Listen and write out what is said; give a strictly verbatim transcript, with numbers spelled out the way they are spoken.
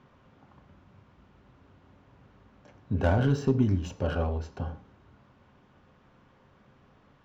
Даже соберись, пожалуйста.